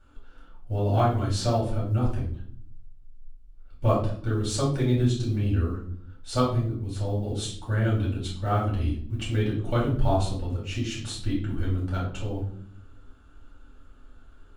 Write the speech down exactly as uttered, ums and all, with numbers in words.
while I myself have nothing. But there was something in his demeanor, something that was almost grand in its gravity, which made it quite impossible that she should speak to him in that tone.